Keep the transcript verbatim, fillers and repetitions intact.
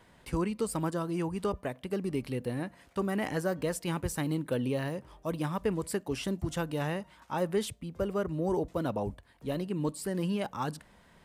Theory तो समझ आ गई होगी, तो अब प्रैक्टिकल भी देख लेते हैं। तो मैंने एज अ गेस्ट यहाँ पे साइन इन कर लिया है और यहाँ पे मुझसे क्वेश्चन पूछा गया है, I wish people were more open about, यानी कि मुझसे नहीं है, आज